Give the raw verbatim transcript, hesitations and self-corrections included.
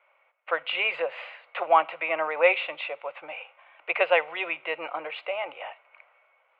for Jesus to want to be in a relationship with me, because I really didn't understand yet.